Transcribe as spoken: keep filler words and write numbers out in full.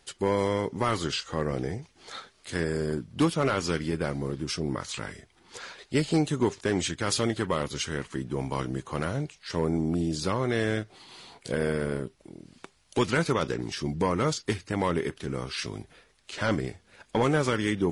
با ورزشکارانه که دو تا نظریه در موردشون مطرحه. یکی این که گفته میشه کسانی که ورزش حرفه‌ای دنبال میکنند چون میزان قدرت بدنیشون بالاست احتمال ابتلاشون کمه. اما نظریه دوم